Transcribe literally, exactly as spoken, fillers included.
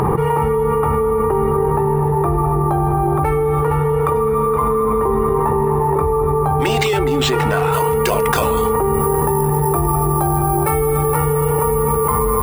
media music now dot com